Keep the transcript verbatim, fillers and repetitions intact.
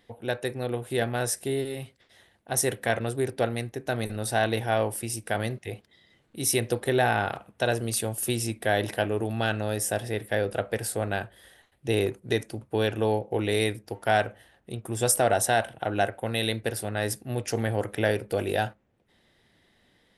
La tecnología más que acercarnos virtualmente también nos ha alejado físicamente. Y siento que la transmisión física, el calor humano de estar cerca de otra persona, de, de tu poderlo oler, tocar, incluso hasta abrazar, hablar con él en persona es mucho mejor que la virtualidad.